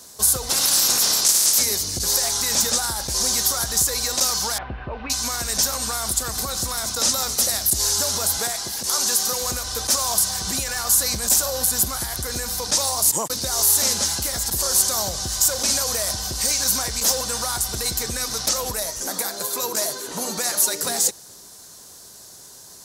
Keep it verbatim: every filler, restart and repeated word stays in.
So the fact is you lied when you tried to say you love rap. A weak mind and dumb rhymes turn punchlines to love taps. Don't bust back, I'm just throwing up the cross. Being out saving souls is my acronym for boss. Without sin, cast the first stone, so we know that. Haters might be holding rocks, but they could never throw that. I got the flow that, boom baps like classic.